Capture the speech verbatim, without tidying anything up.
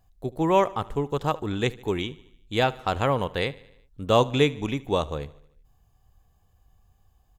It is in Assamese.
কুকুৰৰ আঁঠুৰ কথা উল্লেখ কৰি ইয়াক সাধাৰণতে 'ডগলেগ' বুলি কোৱা হয়।